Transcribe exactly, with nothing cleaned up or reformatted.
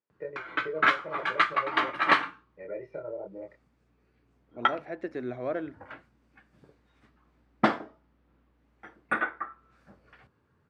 تاني كده ممكن العب ملاك لغايه دلوقتي، يعني بقالي سنه بلعب ملاك. والله في حته الحوار ال...